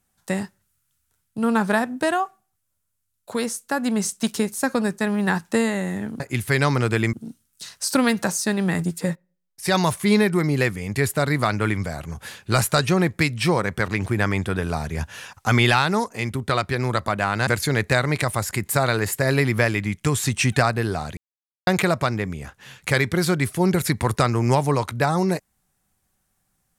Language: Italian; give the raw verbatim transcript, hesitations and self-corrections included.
non avrebbero questa dimestichezza con determinate il fenomeno delle strumentazioni mediche. Siamo a fine duemilaventi e sta arrivando l'inverno, la stagione peggiore per l'inquinamento dell'aria. A Milano e in tutta la pianura padana, la versione termica fa schizzare alle stelle i livelli di tossicità dell'aria. Anche la pandemia, che ha ripreso a diffondersi portando un nuovo lockdown